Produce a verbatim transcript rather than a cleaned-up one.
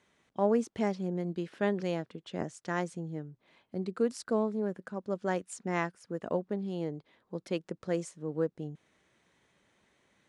Always pet him and be friendly after chastising him, and a good scolding with a couple of light smacks with open hand will take the place of a whipping.